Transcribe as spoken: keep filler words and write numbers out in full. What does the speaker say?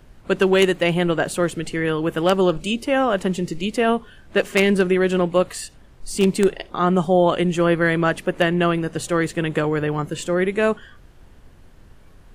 but the way that they handle that source material with a level of detail, attention to detail, that fans of the original books seem to, on the whole, enjoy very much, but then knowing that the story's going to go where they want the story to go.